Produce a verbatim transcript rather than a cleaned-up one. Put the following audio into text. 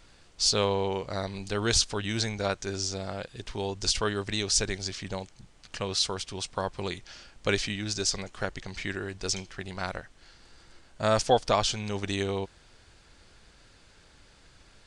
So um, the risk for using that is uh, it will destroy your video settings if you don't close Source Tools properly. But if you use this on a crappy computer, it doesn't really matter. Uh, fourth option, no video.